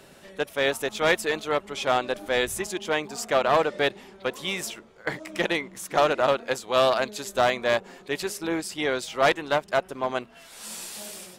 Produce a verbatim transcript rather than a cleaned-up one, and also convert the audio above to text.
That fails. They try to interrupt Roshan. That fails. Sisu trying to scout out a bit, but he's getting scouted out as well and just dying there. They just lose heroes right and left at the moment.